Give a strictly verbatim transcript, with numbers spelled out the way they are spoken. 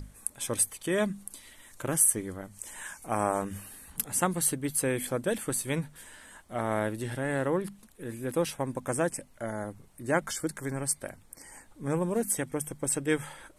шорстке, красиве. А, сам по собі цей Філадельфус, він а, відіграє роль для того, щоб вам показати, а, як швидко він росте. В минулому році я просто посадив